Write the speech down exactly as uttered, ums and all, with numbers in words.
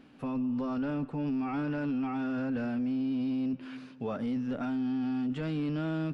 فضلكم على العالمين وإذ أنجيناكم